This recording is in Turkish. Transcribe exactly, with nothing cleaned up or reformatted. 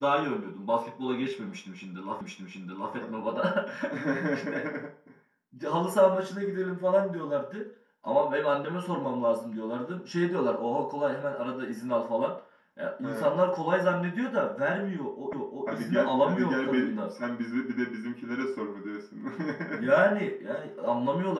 daha iyi oynuyordum. Basketbola geçmemiştim şimdi. Laf etmiştim şimdi. Laf etme bana. İşte, halı saha maçına gidelim falan diyorlardı. Ama benim anneme sormam lazım diyorlardı. Şey diyorlar, oha kolay, hemen arada izin al falan. Ya, insanlar kolay zannediyor da vermiyor. O, o hadi izni gel, alamıyor kadından. Sen bizi bir de bizimkilere sorma diyorsun. yani yani anlamıyorlar.